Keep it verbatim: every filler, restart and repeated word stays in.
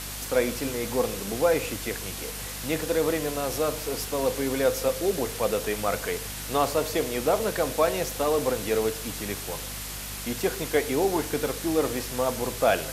строительной и горнодобывающей техники. Некоторое время назад стала появляться обувь под этой маркой, ну а совсем недавно компания стала брендировать и телефон. И техника, и обувь Caterpillar весьма брутальны.